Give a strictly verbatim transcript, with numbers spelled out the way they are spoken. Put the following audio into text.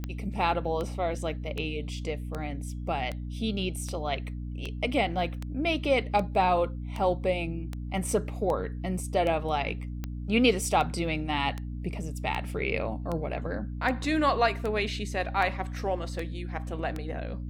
be compatible as far as like the age difference, but he needs to like, again, like make it about helping and support instead of like, you need to stop doing that because it's bad for you or whatever. I do not like the way she said, I have trauma, so you have to let me know.